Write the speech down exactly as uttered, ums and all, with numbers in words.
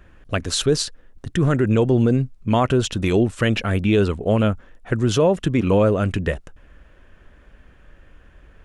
Like the Swiss, the two hundred noblemen, martyrs to the old French ideas of honor, had resolved to be loyal unto death.